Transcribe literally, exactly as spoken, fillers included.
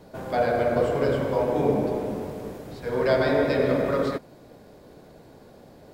para el Mercosur en su conjunto. Seguramente en los próximos